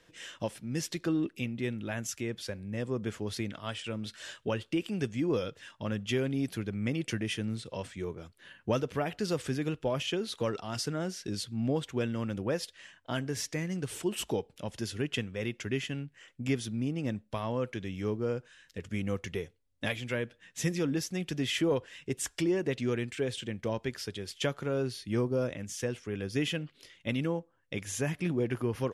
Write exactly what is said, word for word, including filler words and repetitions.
of mystical Indian landscapes and never-before-seen ashrams while taking the viewer on a journey through the many traditions of yoga. While the practice of physical postures called asanas is most well known in the West, understanding the full scope of this rich and varied tradition gives meaning and power to the yoga that we know today. Action Tribe, since you're listening to this show, it's clear that you are interested in topics such as chakras, yoga, and self-realization, and you know exactly where to go for